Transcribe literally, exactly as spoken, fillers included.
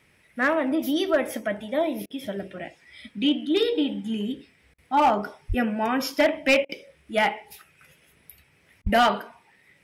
நான் வந்து D words பத்தி தான் இன்னைக்கு சொல்ல போறேன். டிட்லி டிட்லி ஆக், எ மான்ஸ்டர் பெட், எ டாக்.